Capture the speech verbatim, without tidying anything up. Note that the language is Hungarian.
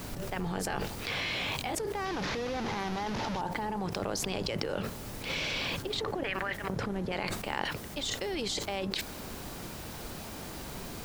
jöttem haza. Ezután a férjem elment a Balkánra motorozni egyedül. És akkor én voltam otthon a gyerekkel. És ő is egy